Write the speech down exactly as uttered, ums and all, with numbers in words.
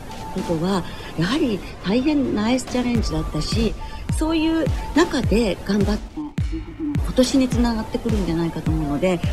ことはやはり大変ナイスチャレンジだったし、そういう中で頑張ったということが今年につながってくるんじゃないかと思うので、